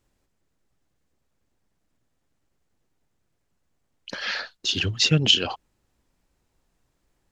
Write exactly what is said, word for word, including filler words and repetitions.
体重限制